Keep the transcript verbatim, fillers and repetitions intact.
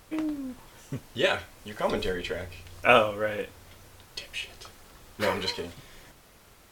Yeah, your commentary track. Oh, right. Dipshit. No, I'm just kidding.